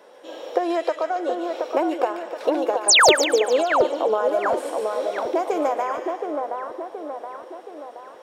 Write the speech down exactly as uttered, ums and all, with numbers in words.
というところに何か意味が隠されているように思われます。なぜなら